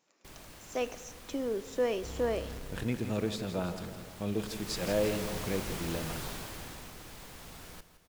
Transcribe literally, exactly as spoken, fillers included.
six two Sui Sui. We genieten van rust en water, van luchtfietserij en concrete dilemma's.